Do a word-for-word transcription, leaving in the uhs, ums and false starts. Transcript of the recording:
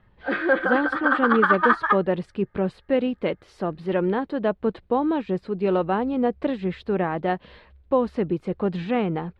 Zaslužan je za gospodarski prosperitet s obzirom na to da potpomaže sudjelovanje na tržištu rada, posebice kod žena,